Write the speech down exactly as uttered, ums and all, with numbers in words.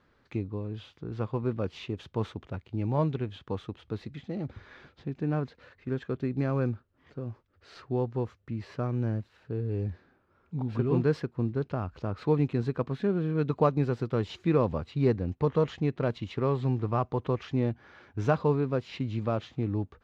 zachowywać się w sposób taki niemądry, w sposób specyficzny. Nie wiem, sobie tutaj nawet chwileczkę tutaj miałem to słowo wpisane w Google. Sekundę, sekundę, tak, tak. Słownik języka polskiego, żeby dokładnie zacytować. Świrować. Jeden. Potocznie tracić rozum. Dwa. Potocznie zachowywać się dziwacznie lub